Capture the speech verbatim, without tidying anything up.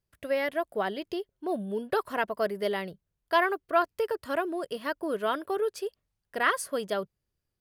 ସଫ୍ଟୱେୟାର୍‌ର quality ମୋ ମୁଣ୍ଡ ଖରାପ କରିଦେଲାଣି, କାରଣ ପ୍ରତ୍ୟେକ ଥର ମୁଁ ଏହାକୁ ରନ୍ କରୁଛି, କ୍ରାସ୍ ହୋଇଯାଉଛି।